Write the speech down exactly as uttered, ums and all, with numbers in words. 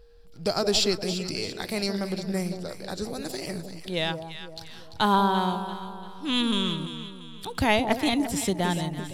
the other shit that he did. I can't even remember the names of it. I just wasn't a fan. Yeah. Um, hmm. Okay. I think I need to sit down and